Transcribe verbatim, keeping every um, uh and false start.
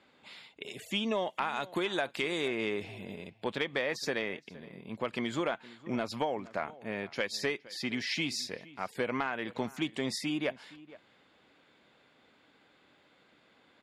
fino a quella che potrebbe essere in qualche misura una svolta, eh, cioè se si riuscisse a fermare il conflitto in Siria,